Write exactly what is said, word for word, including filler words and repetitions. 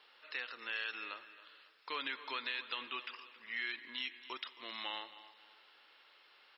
éternelle qu'on ne connaît dans d'autres lieux ni autres moments.